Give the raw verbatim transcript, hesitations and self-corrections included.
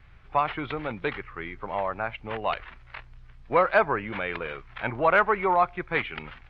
fascism and bigotry from our national life. Wherever you may live, and whatever your occupation,